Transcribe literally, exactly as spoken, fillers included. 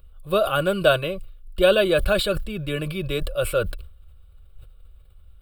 व आनंदाने त्याला यथाशक्ती देणगी देत असत.